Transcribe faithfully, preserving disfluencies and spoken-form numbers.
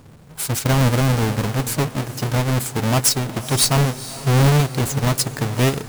в реално време да обработва и да ти дава информация, и то само нейната информация къде